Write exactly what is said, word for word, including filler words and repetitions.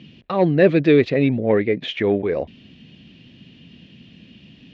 I'll never do it anymore against your will.